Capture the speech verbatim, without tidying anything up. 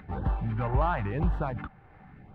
The line inside.